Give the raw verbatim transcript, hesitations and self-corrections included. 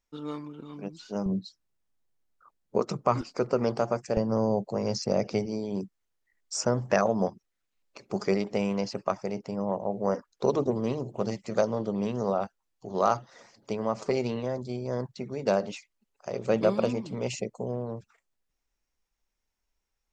Vamos, vamos. Precisamos. Outro parque que eu também tava querendo conhecer é aquele San Telmo, que porque ele tem, nesse parque ele tem um- alguma. Todo domingo, quando a gente estiver no domingo lá, por lá, tem uma feirinha de antiguidades. Aí vai dar pra gente Hum, mexer com,